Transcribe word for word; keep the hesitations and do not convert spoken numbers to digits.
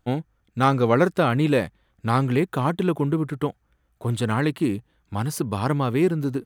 நாங்க வளர்த்த அணில நாங்களே காட்டுல கொண்டு விட்டுட்டோம், கொஞ்ச நாளைக்கு மனசு பாரமாவே இருந்தது.